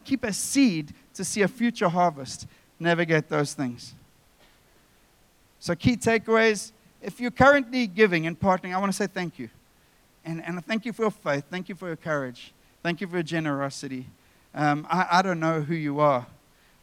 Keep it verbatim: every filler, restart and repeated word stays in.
keep a seed to see a future harvest. Navigate those things. So key takeaways, if you're currently giving and partnering, I want to say thank you. And, and thank you for your faith. Thank you for your courage. Thank you for your generosity. Um, I, I don't know who you are,